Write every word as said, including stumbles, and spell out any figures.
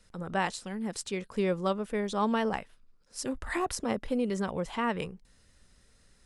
I'm a bachelor and have steered clear of love affairs all my life, so perhaps my opinion is not worth having.